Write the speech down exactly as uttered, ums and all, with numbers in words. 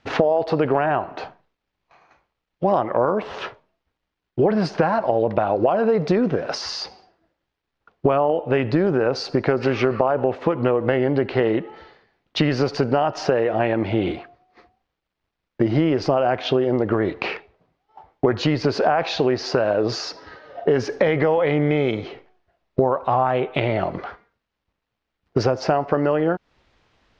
fall to the ground. What on earth? What is that all about? Why do they do this? Well, they do this because, as your Bible footnote may indicate, Jesus did not say, I am he. The he is not actually in the Greek. What Jesus actually says is ego eimi, or I am. Does that sound familiar?